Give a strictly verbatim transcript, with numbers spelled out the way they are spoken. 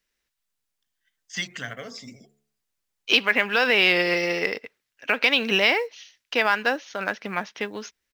Sí, claro, sí. Y por ejemplo, de rock en inglés, ¿qué bandas son las que más te gustan?